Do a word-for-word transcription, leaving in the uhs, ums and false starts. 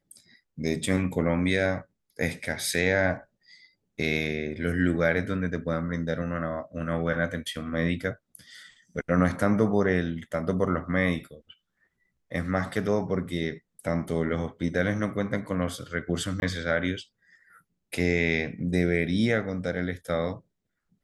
De hecho, en Colombia escasea eh, los lugares donde te puedan brindar una, una buena atención médica, pero no es tanto por el, tanto por los médicos, es más que todo porque tanto los hospitales no cuentan con los recursos necesarios que debería contar el Estado